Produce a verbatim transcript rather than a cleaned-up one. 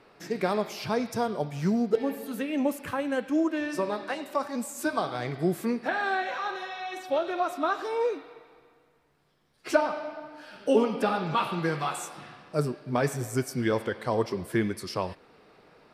Egal ob Scheitern, ob Jubeln. Musst du sehen, muss keiner dudeln. Sondern einfach ins Zimmer reinrufen. Hey, Hannes, wollen wir was machen? Klar. Und, und dann machen wir was. Also meistens sitzen wir auf der Couch, um Filme zu schauen.